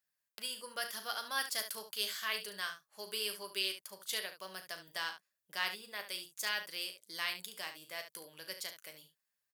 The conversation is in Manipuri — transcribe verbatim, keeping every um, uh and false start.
ꯀꯔꯤꯒꯨꯝꯕ ꯊꯕꯛ ꯑꯃ ꯆꯠꯊꯣꯛꯀꯦ ꯍꯥꯏꯗꯨꯅ ꯍꯣꯕꯦ ꯍꯣꯕꯦ ꯊꯣꯛꯆꯔꯛꯄ ꯃꯇꯝꯗ ꯒꯥꯔꯤ ꯅꯥꯇꯩ ꯆꯥꯗ꯭ꯔꯦ ꯂꯥꯏꯟꯒꯤ ꯒꯥꯔꯤꯗ ꯇꯣꯡꯂꯒ ꯆꯠꯀꯅꯤ꯫